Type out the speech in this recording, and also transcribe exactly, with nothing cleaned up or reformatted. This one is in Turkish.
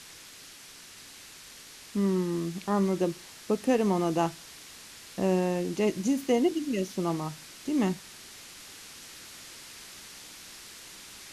Hmm, anladım. Bakarım ona da. Ee, ce- cinslerini bilmiyorsun ama, değil mi?